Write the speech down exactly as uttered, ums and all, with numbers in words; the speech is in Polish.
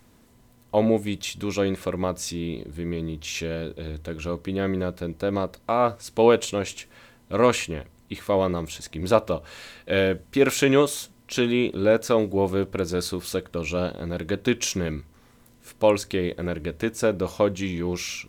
omówić dużo informacji, wymienić się także opiniami na ten temat, a społeczność rośnie i chwała nam wszystkim za to. Pierwszy news, czyli lecą głowy prezesów w sektorze energetycznym. W polskiej energetyce dochodzi już